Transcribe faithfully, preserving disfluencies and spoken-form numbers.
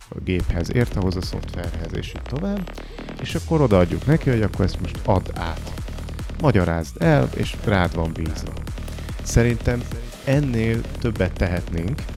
a géphez ért, ahhoz a szoftverhez, és így tovább. És akkor odaadjuk neki, hogy akkor ezt most add át. Magyarázd el, és rád van bízva. Szerintem ennél többet tehetnénk,